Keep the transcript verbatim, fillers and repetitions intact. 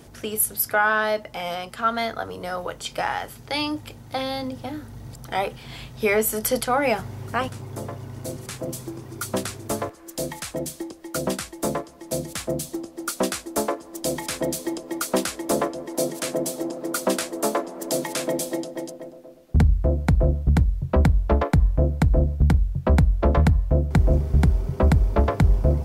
Please subscribe and comment. Let me know what you guys think. And yeah. Alright, here's the tutorial. Bye.